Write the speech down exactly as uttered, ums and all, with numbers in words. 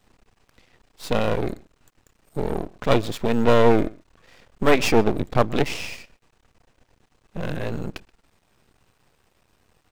So we'll close this window, make sure that we publish, and